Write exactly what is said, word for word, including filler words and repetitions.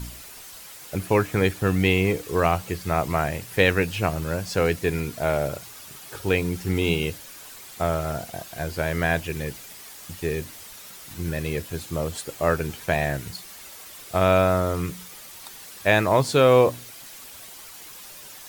Unfortunately for me, rock is not my favorite genre, so it didn't uh, cling to me uh, as I imagine it did many of his most ardent fans. Um, and also,